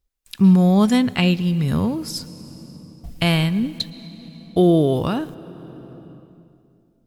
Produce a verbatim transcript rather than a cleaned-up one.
more than eighty mils and or